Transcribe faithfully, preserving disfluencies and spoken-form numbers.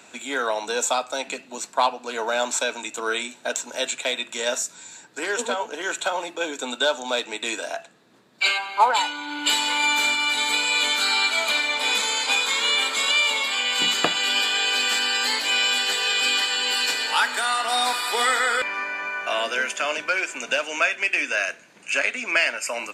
The year on this, I think it was probably around seventy-three. That's an educated guess. But here's, Tony, here's Tony Booth, and The Devil Made Me Do That. All right. I got off work. Oh, there's Tony Booth, and The Devil Made Me Do That. J D Manis on the